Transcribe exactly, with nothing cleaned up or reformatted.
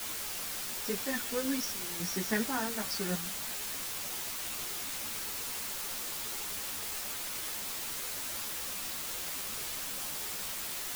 C'est clair, oui, oui, c'est sympa, hein, Barcelone.